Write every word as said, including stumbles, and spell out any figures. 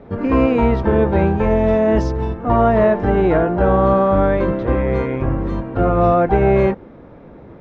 He's moving, yes, I have the anointing. God is